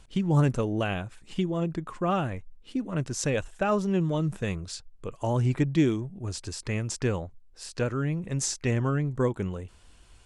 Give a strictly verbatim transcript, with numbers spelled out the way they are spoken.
He wanted to laugh. He wanted to cry. He wanted to say a thousand and one things, but all he could do was to stand still, stuttering and stammering brokenly.